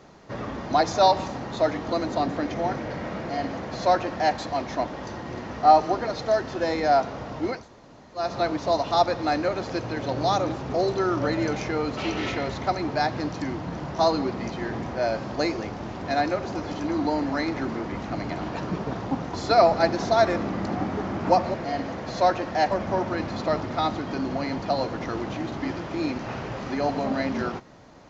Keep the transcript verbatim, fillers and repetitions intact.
myself, Sergeant Clements on French horn, and Sergeant X on trumpet. Uh, we're going to start today. Uh, we went last night, we saw The Hobbit, and I noticed that there's a lot of older radio shows, T V shows coming back into Hollywood these years, uh, lately. And I noticed that there's a new Lone Ranger movie coming out. So I decided what more, and Sergeant X more appropriate to start the concert than the William Tell Overture, which used to be the theme of the old Lone Ranger